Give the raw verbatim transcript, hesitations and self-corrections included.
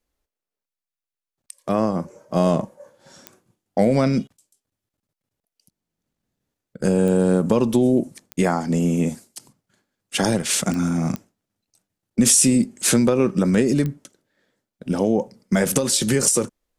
اه اه عموما آه برضو يعني مش عارف انا نفسي فين بالور لما يقلب اللي هو ما يفضلش بيخسر